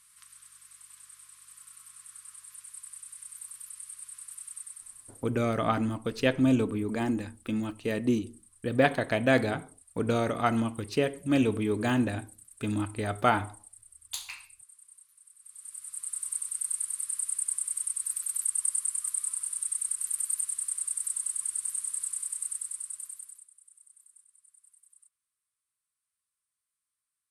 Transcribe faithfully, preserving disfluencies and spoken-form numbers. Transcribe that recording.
Odoro ot moko cek me lobo Uganda pi mwaka adi? Rebecca Kadaga odoro ot moko cek me lobo Uganda pi mwaka apar.